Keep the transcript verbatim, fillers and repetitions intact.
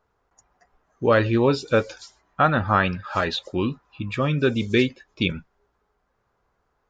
While he was at Anaheim High School, he joined the debate team.